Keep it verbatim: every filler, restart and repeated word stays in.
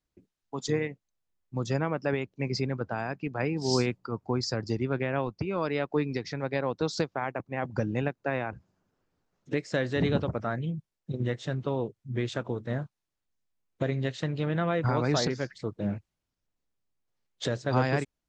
मुझे मुझे ना मतलब एक ने किसी ने बताया कि भाई वो एक कोई सर्जरी वगैरह होती है और या कोई इंजेक्शन वगैरह होता है, उससे फैट अपने आप गलने लगता है यार। देख, सर्जरी का तो पता नहीं, इंजेक्शन तो बेशक होते हैं, पर इंजेक्शन के में ना भाई हाँ बहुत भाई, उससे। साइड इफेक्ट्स होते हैं। जैसे अगर हाँ तू यार,